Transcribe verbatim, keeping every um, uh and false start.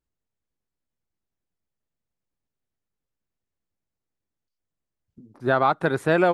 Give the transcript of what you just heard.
دي بعت رسالة